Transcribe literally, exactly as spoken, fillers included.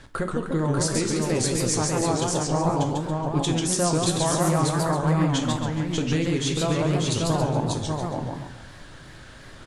Crippled girl is face-to-face with a psychological problem, which in itself is far beyond her comprehension, but vaguely she felt like it was a problem.